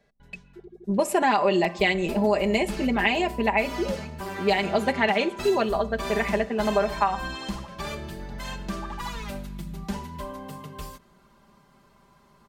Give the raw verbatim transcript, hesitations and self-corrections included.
بُص أنا هاقول لك، يعني هو الناس اللي معايا في العادي يعني قصدك على عيلتي والّا قصدك في الرحلات اللي أنا باروحها؟